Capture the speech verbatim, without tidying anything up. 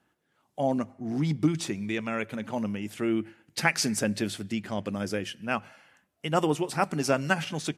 on rebooting the American economy through tax incentives for decarbonization. Now, in other words, what's happened is our national security